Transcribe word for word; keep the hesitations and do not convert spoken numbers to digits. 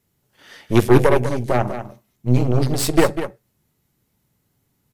И вы, дорогие дамы, не нужны себе.